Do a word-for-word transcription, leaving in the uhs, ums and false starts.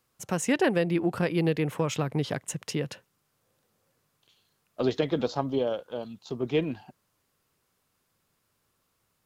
Was passiert denn, wenn die Ukraine den Vorschlag nicht akzeptiert? Also ich denke, das haben wir ähm, zu Beginn